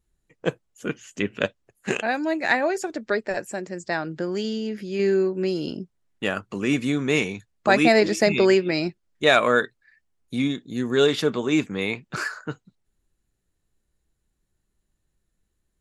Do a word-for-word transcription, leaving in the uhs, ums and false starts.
So stupid. I'm like, I always have to break that sentence down. Believe you me. Yeah, believe you me. Why believe can't they just say me. Believe me? Yeah, or you you really should believe me.